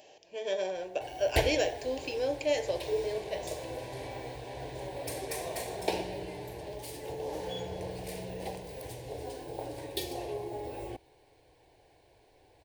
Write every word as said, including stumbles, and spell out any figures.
but uh, are they like two female cats or two male cats?